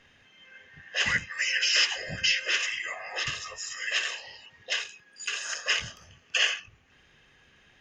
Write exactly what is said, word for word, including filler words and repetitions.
Let me escort you beyond the veil.